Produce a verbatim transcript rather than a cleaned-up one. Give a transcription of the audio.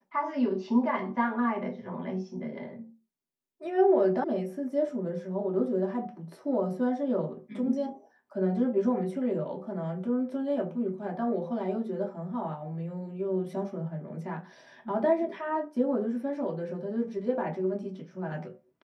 他是有情感障碍的这种类型的人。因为我当每一次接触的时候，我都觉得还不错，虽然是有中间可能就是比如说我们去旅游，可能中中间也不愉快，但我后来又觉得很好啊，我们又又相处的很融洽。然后但是他结果就是分手的时候，他就直接把这个问题指出来了，